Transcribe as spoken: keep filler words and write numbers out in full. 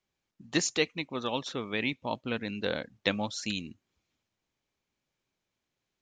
This technique was also very popular in the demo scene.